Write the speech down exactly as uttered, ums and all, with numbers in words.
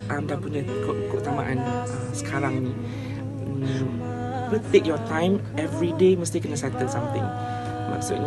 Anda punya keutamaan uh, sekarang ni. Hmm, take your time, every day mesti kena settle something. Maksudnya